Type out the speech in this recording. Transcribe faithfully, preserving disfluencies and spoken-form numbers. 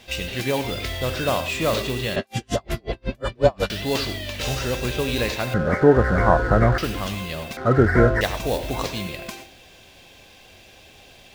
品质标准。要知道，需要的就件少数，而不要的是多数。同时，回收一类产品的多个型号才能顺畅运营，而这些假货不可避免。